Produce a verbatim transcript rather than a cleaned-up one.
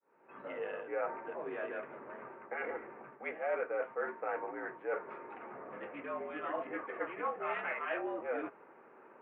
Yeah. Yeah. Oh yeah, definitely. We had it that first time, but we were gypped. And if you don't win, I'll, if you don't win, I will yeah. do